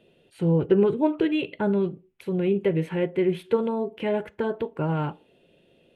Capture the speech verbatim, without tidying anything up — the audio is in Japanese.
そう、でもほんとにあの、そのインタビューされてる人のキャラクターとか